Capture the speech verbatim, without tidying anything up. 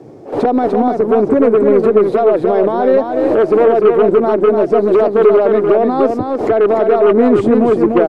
Cea mai frumoasă fântână din municipiul Suceava și mai mare este vorba de fântâna din Sfântul Geratorul Granic Donas, care va avea lumini și muzică.